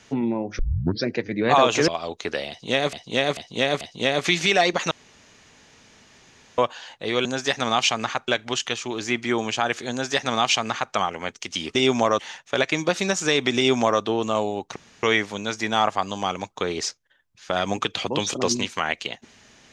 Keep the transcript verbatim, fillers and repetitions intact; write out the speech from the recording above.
مثلا كفيديوهات اه او كده. او كده يعني يا يا يا يا في في لعيبه احنا ايوه الناس دي احنا ما نعرفش عنها حتى لك بوشكاش واوزيبيو ومش عارف ايه، الناس دي احنا ما نعرفش عنها حتى معلومات كتير ليه ومارادونا، فلكن بقى في ناس زي بيليه ومارادونا وكرويف والناس دي نعرف عنهم معلومات كويسه، فممكن تحطهم في بص انا التصنيف معاك يعني.